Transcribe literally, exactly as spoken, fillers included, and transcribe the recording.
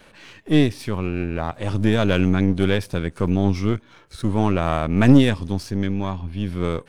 Et sur la R D A, l'Allemagne de l'Est, avec comme enjeu souvent la manière dont ces mémoires vivent